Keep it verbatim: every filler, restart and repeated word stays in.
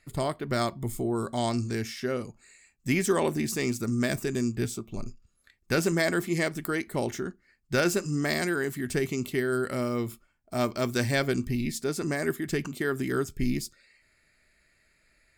I've talked about before on this show. These are all of these things, the method and discipline. Doesn't matter if you have the great culture. Doesn't matter if you're taking care of, of, of the heaven piece. Doesn't matter if you're taking care of the earth piece.